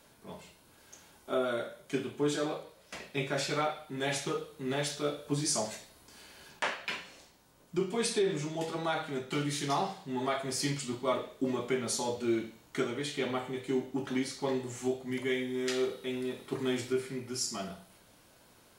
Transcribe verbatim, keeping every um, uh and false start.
Pronto. Uh, que depois ela encaixará nesta, nesta posição. Depois temos uma outra máquina tradicional, uma máquina simples de colar uma pena só de cada vez, que é a máquina que eu utilizo quando vou comigo em, em torneios de fim de semana.